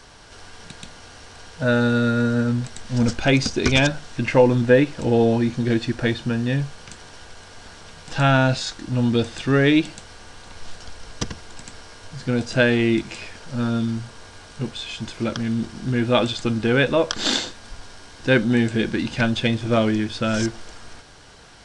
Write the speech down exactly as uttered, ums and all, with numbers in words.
Um, I'm going to paste it again, Control and V, or you can go to paste menu. Task number three. It's going to take. Um, oops, it shouldn't have let me move that. I'll just undo it. Look, don't move it, but you can change the value. So